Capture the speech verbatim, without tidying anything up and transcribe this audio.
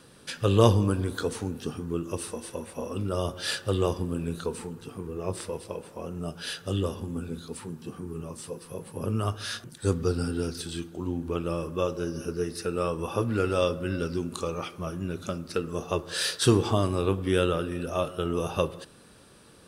اللهم إنك عفو تحب العفو فاعف عنا اللهم إنك عفو تحب العفو فاعف عنا اللهم إنك عفو تحب العفو فاعف عنا ربنا لا تزغ قلوبنا بعد إذ هديتنا وهب لنا من لدنك رحمة إنك أنت الوهاب سبحان ربي العلي الأعلى الوهاب.